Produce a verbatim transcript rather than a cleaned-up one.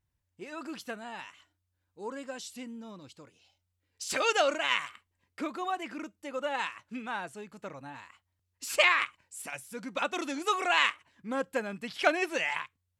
よく来たな。俺が四天王の一人。そうだおら、ここまで来るってことはまあそういうことだろうな。しゃあ早速バトルでうぞこら。待ったなんて聞かねえぜ。